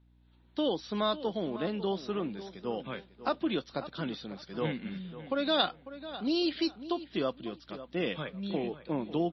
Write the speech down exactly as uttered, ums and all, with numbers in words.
とスマートフォンを連動するんですけど、はい、アプリを使って管理するんですけど、うんうん、これが ミーフィット っていうアプリを使って、はい、こう、うん、同